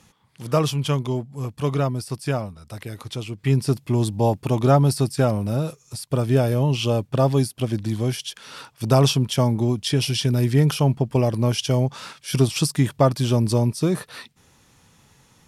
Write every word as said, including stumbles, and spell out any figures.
w dalszym ciągu programy socjalne, takie jak chociażby pięćset plus, bo programy socjalne sprawiają, że Prawo i Sprawiedliwość w dalszym ciągu cieszy się największą popularnością wśród wszystkich partii rządzących